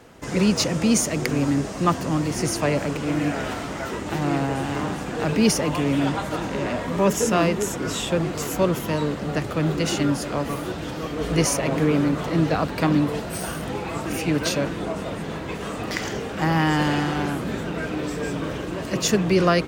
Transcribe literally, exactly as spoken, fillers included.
reach a peace agreement, not only ceasefire agreement, uh, a peace agreement. Uh, both sides should fulfill the conditions of this agreement in the upcoming future. Uh, it should be like